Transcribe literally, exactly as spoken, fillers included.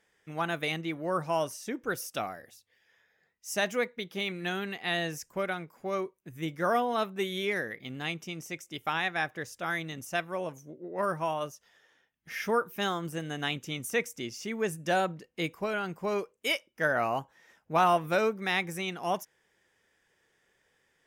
one of Andy Warhol's superstars. Sedgwick became known as, quote-unquote, the Girl of the Year in nineteen sixty-five after starring in several of Warhol's short films in the nineteen sixties. She was dubbed a, quote-unquote, it girl, while Vogue magazine also